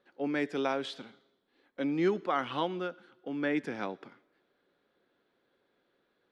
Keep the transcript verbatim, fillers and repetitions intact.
om mee te luisteren. Een nieuw paar handen om mee te helpen.